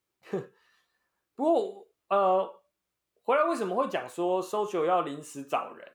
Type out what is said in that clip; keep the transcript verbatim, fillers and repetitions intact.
不过呃，回来为什么会讲说 social 要临时找人？